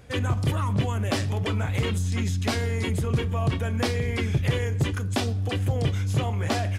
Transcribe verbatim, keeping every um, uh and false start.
And I prime one it, but when the M Cs came to live up the name and to perform, some had